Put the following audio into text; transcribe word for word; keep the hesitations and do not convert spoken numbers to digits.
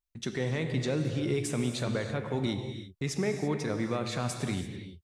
चुके हैं कि जल्द ही एक समीक्षा बैठक होगी। इसमें कोच रविवार शास्त्री